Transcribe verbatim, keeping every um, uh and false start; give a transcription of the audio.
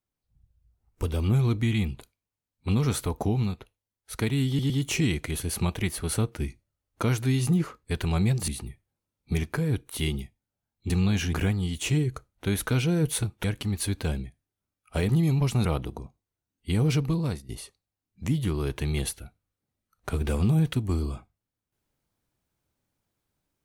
Подо мной лабиринт. Множество комнат, скорее ячеек, если смотреть с высоты. Каждый из них – это момент жизни. Мелькают тени. Дневной же грани ячеек то искажаются яркими цветами. А ними можно радугу. Я уже была здесь. Видела это место. Как давно это было?